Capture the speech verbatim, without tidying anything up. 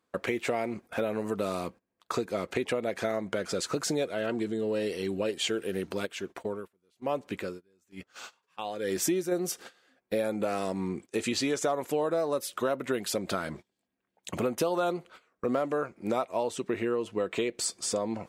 our Patreon, head on over to click uh, patreon.com backslash Clicksingit. I am giving away a white shirt and a black shirt porter for this month because it is the holiday seasons. And um, if you see us down in Florida, let's grab a drink sometime. But until then, remember, not all superheroes wear capes. Some